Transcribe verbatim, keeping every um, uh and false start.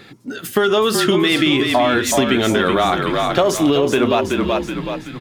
For those who maybe are sleeping under a rock, tell us a little bit about